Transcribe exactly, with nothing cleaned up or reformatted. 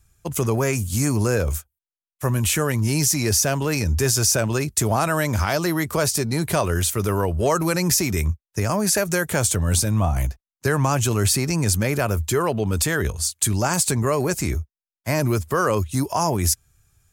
for the way you live. From ensuring easy assembly and disassembly to honoring highly requested new colors for their award-winning seating, they always have their customers in mind. Their modular seating is made out of durable materials to last and grow with you. And with Burrow, you always